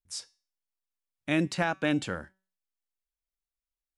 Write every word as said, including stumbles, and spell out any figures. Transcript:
and tap Enter.